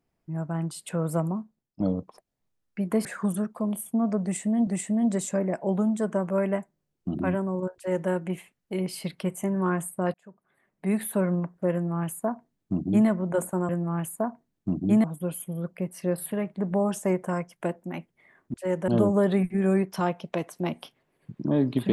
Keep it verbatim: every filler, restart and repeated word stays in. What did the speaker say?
Ya bence çoğu zaman. Evet. Bir de şu huzur konusunu da düşünün düşününce şöyle olunca da böyle Hı hı. paran olunca ya da bir e, şirketin varsa çok büyük sorumlulukların varsa Hı hı. yine bu da sana varsa Hı hı. yine huzursuzluk getiriyor. Sürekli borsayı takip etmek ya da Evet. doları, euroyu takip etmek. E, gibi.